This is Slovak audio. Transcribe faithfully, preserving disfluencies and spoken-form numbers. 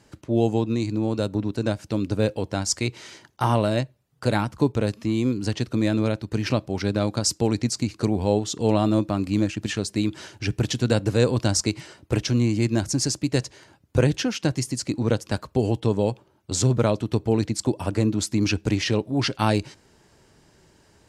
pôvodných nôd a budú teda v tom dve otázky, ale krátko predtým, začiatkom januára, tu prišla požiadavka z politických kruhov, z Olano, pán Gimeši prišiel s tým, že prečo teda dve otázky, prečo nie jedna. Chcem sa spýtať, prečo štatistický úrad tak pohotovo zobral túto politickú agendu s tým, že prišiel už aj